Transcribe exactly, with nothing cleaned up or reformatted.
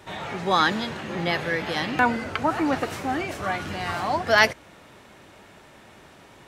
One, never again. I'm working with a client right now. But I